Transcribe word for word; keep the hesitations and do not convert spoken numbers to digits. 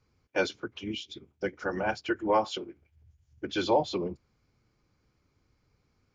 has produced the Cremaster glossary, which is also